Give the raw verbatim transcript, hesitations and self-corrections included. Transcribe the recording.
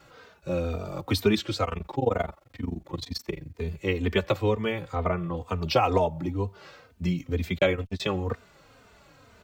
uh, questo rischio sarà ancora più consistente e le piattaforme avranno, hanno già l'obbligo di verificare che non ci sia un